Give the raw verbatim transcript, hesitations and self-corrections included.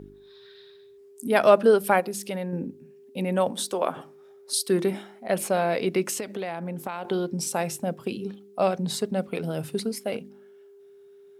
Jeg oplevede faktisk en, en enorm stor støtte. Altså et eksempel er, at min far døde den sekstende april, og den syttende april havde jeg fødselsdag.